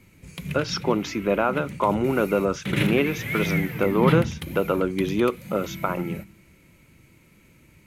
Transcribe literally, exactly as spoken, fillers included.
És considerada com una de les primeres presentadores de televisió a Espanya.